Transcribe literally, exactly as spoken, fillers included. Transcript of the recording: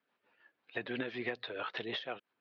Les deux navigateurs téléchargent